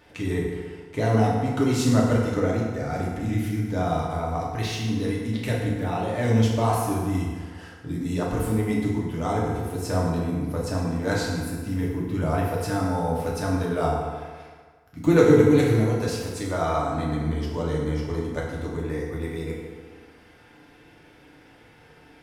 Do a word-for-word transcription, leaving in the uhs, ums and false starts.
che, che ha una piccolissima particolarità, rifiuta a prescindere il capitale, è uno spazio di, di, di approfondimento culturale, perché facciamo, delle, facciamo diverse iniziative culturali, facciamo, facciamo della, di quello che, quello che una volta si faceva nelle, nelle, scuole, nelle scuole di partito, quelle, quelle vere.